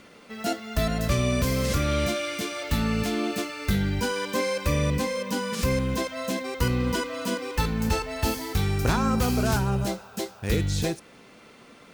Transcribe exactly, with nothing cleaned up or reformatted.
Brava, brava, eccetera.